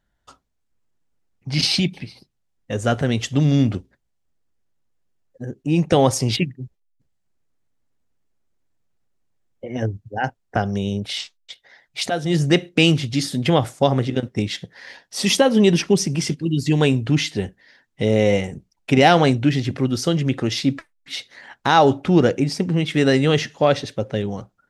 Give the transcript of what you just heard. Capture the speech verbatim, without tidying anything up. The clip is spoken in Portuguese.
De chip, exatamente, do mundo. E então, assim, gi- exatamente. Estados Unidos depende disso de uma forma gigantesca. Se os Estados Unidos conseguisse produzir uma indústria, é, criar uma indústria de produção de microchips à altura, eles simplesmente virariam as costas para Taiwan.